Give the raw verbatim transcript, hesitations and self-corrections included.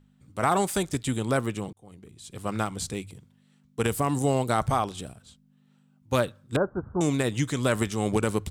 But I don't think that you can leverage on Coinbase, if I'm not mistaken. But if I'm wrong, I apologize. But let's assume that you can leverage on whatever